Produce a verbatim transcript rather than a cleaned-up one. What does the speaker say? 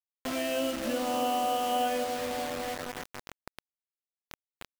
will die.